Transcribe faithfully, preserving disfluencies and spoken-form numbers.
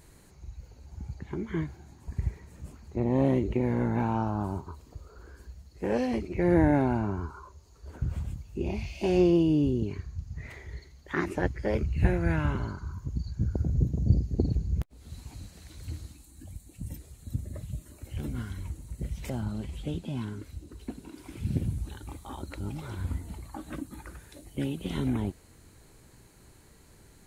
Come on. Good girl. Good girl. Yay. That's a good girl. Come on. Let's go. Let's lay down. Oh, come on. Lay down, my